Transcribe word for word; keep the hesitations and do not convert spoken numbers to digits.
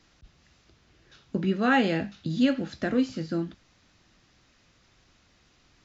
убивая еву второй сезон